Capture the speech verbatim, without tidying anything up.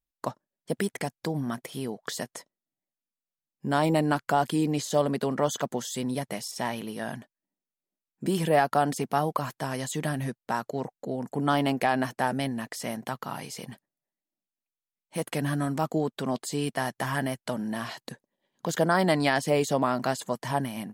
tukka ja pitkät tummat hiukset. Nainen nakkaa kiinni solmitun roskapussin jätesäiliöön. Vihreä kansi paukahtaa ja sydän hyppää kurkkuun, kun nainen käännähtää mennäkseen takaisin. Hetken hän on vakuuttunut siitä, että hänet on nähty, koska nainen jää seisomaan kasvot häneen